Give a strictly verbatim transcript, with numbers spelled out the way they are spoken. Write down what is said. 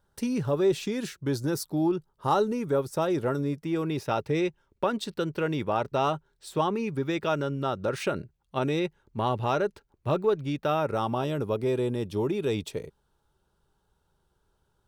થી હવે શીર્ષ business school, હાલની વ્યવસાયી રણનીતિઓની સાથે, પંચતંત્રની વાર્તા, સ્વામી વિવેકાનંદના દર્શન, અને મહાભારત, ભગવદ્ ગીતા, રામાયણ વગેરેને જોડી રહી છે.